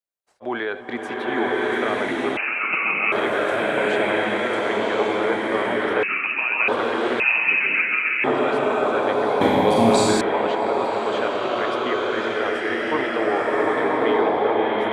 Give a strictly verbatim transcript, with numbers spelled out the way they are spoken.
Более тридцатью странами